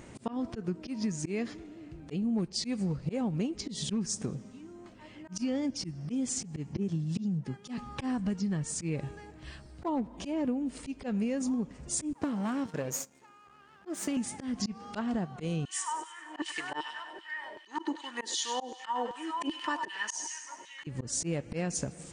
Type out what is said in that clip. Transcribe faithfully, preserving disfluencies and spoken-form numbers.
falta do que dizer tem um motivo realmente justo. Diante desse bebê lindo que acaba de nascer, qualquer um fica mesmo sem palavras. Você está de parabéns. Afinal, tudo começou há algum tempo atrás. E você é peça